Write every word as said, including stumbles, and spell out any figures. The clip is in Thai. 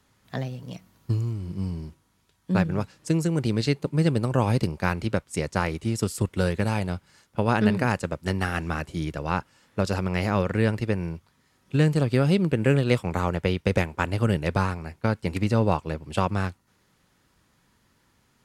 อะไรอย่างเงี้ยอืมอืมกลายเป็นว่าซึ่งซึ่งบางทีไม่ใช่ไม่จำเป็นต้องรอให้ถึงการที่แบบเสียใจที่สุดๆเลยก็ได้เนาะเพราะว่าอันนั้นก็อาจจะแบบนานๆมาทีแต่ว่าเราจะทำยังไงให้เอาเรื่องที่เป็นเรื่องที่เราคิดว่าเฮ้ยมันเป็นเรื่องเล็กๆของเราเนี่ยไปไปแบ่งปันให้คนอื่นได้บ้างนะก็อย่างที่พี่เจ้าบอกเลยผมชอบมาก